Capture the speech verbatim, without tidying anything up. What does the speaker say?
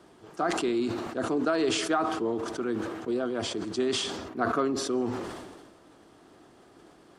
takiej, jaką daje światło, które pojawia się gdzieś na końcu